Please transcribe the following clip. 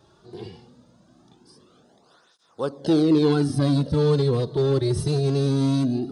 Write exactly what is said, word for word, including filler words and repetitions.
والتين والزيتون وطور سينين